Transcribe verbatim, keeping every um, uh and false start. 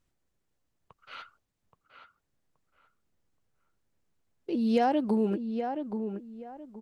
यार घूम यार घूम